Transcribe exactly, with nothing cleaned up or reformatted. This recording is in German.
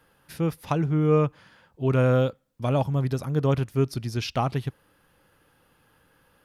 Fallhöhe oder weil auch immer, wie das angedeutet wird, so diese staatliche